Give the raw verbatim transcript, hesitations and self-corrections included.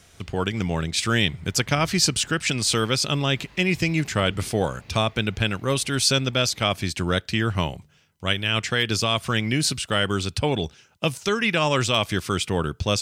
Supporting the Morning Stream. It's a coffee subscription service unlike anything you've tried before. Top independent roasters send the best coffees direct to your home. Right now, Trade is offering new subscribers a total of thirty dollars off your first order, plus